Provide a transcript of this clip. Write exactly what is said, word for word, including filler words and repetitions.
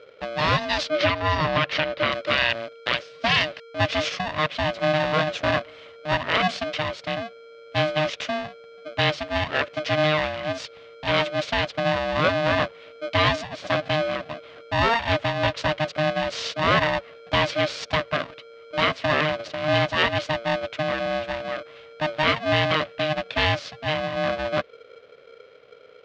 That is general election campaign. I think there's just two options on the range one. What I'm suggesting is there's two basically octogenarians. And besides going to work, that's something new. Or if it looks like it's going to be slower, that's his step out. That's what I'm saying. That's obviously not the two right now. But that may not be the case.